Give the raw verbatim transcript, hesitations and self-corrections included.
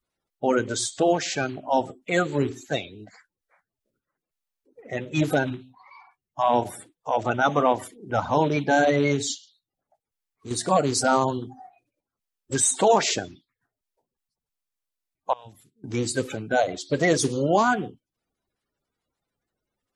or a distortion of everything, and even of, of a number of the holy days. He's got his own distortion of these different days. But there's one